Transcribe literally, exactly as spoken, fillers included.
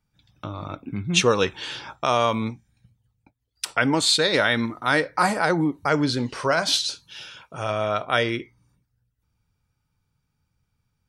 uh, mm-hmm. shortly. Um, I must say, I'm I I I, I was impressed. Uh, I